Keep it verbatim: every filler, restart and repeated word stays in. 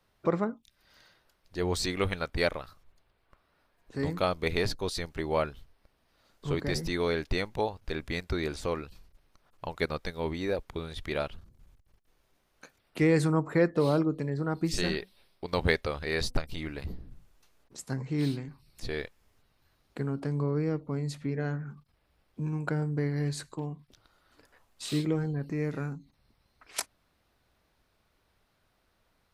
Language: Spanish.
porfa. Llevo siglos en la tierra. Sí, Nunca envejezco, siempre igual. Soy ok. testigo del tiempo, del viento y del sol. Aunque no tengo vida, puedo inspirar. ¿Qué es un objeto o algo? ¿Tenés una pista? Sí, un objeto es tangible. Es tangible. Sí, Que no tengo vida, puede inspirar. Nunca envejezco. Siglos en la tierra.